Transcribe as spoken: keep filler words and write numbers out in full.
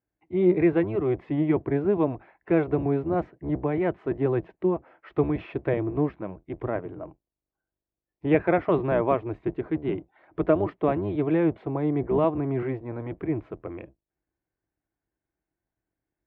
и резонирует с ее призывом каждому из нас не бояться делать то, что мы считаем нужным и правильным. Я хорошо знаю важность этих идей, потому что они являются моими главными жизненными принципами.